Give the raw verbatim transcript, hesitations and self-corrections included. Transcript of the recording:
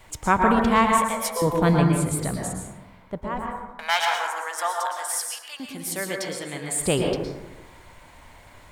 property tax and school funding systems. The measure was the result of a sweeping conservatism in the state.